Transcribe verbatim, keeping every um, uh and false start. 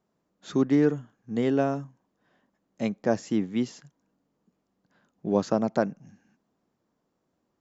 Sudhir Neila and Kasiviswanathan